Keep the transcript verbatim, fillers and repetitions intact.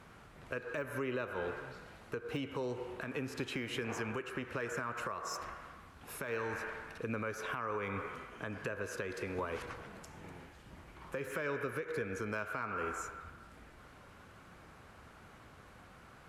At every level, the people and institutions in which we place our trust failed in the most harrowing and devastating way. They failed the victims and their families.